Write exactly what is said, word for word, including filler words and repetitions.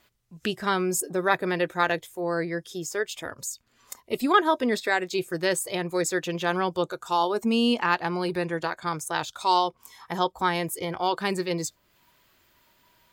becomes the recommended product for your key search terms. If you want help in your strategy for this and voice search in general, book a call with me at emilybinder dot com slash call. I help clients in all kinds of industries